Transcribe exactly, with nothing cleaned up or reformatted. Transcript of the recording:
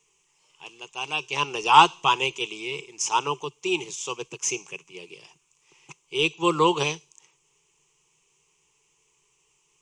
अल्लाह ताला के यहाँ नजात पाने के लिए इंसानों को तीन हिस्सों में तकसीम कर दिया गया है। एक वो लोग हैं